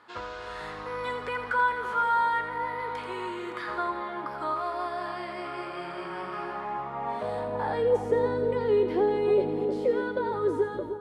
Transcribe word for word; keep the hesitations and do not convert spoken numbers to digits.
nhưng tim con vẫn thì thầm gọi ánh sáng nơi đây chưa bao giờ